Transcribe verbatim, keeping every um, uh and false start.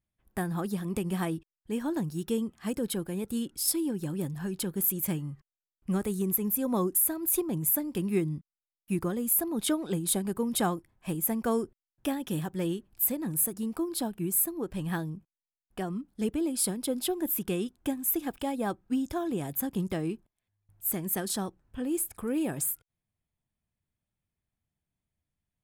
但可以肯定嘅係，你可能已經喺度做緊一啲需要有人去做嘅事情。我哋現正招募三千名新警員。如果你心目中理想嘅工作起薪高、假期合理且能實現工作與生活平衡，咁你比你想象中嘅自己更適合加入 Vitoria 州警隊。請搜索 Police Careers。